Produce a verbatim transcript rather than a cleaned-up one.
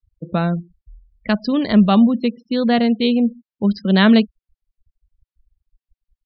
Katoen en bamboetextiel daarentegen wordt voornamelijk